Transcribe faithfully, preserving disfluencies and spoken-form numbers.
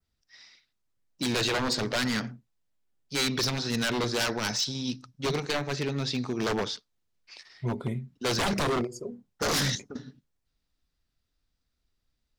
y los llevamos al baño. Y ahí empezamos a llenarlos de agua, así, yo creo que eran fácil unos cinco globos. Ok. Los de ¿Cuánto eso?